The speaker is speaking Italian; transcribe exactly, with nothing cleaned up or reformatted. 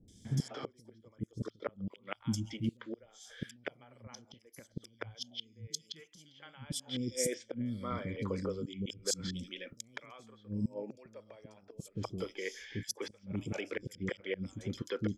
stato di questo marito frustrato con atti di pura tamarragine, cazzottaggine, cecchiscianaggine estrema e qualcosa di inverosimile. Tra l'altro sono molto appagato dal fatto che questa sarà la ripresa di carriera in tutto e per